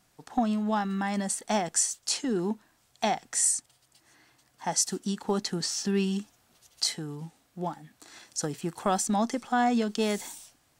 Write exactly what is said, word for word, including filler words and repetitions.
zero point one minus x to x has to equal to three, two, one. So if you cross multiply, you'll get